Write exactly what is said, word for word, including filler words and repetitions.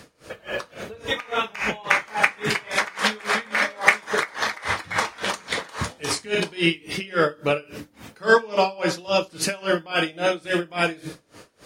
Let's give a round of applause. It's good to be here, but Kerwood always loves to tell everybody he knows everybody's